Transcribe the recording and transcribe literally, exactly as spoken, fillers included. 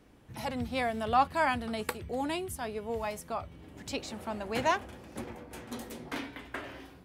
Hidden here in the locker underneath the awning, so you've always got protection from the weather.